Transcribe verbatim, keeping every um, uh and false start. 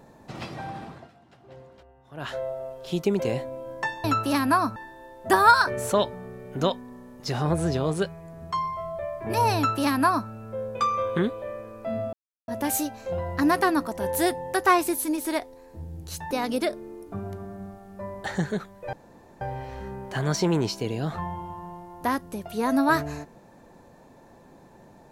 ほら弾いてみて。ピアノド。そうド。上手上手。ねえピアノ。ん？私あなたのことずっと大切にする。切ってあげる。楽しみにしてるよ。だってピアノは